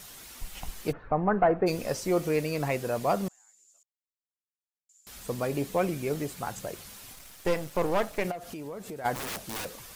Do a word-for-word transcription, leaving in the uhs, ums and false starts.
If someone typing S E O training in Hyderabad, so by default you give this match type. Then for what kind of keywords you add this here.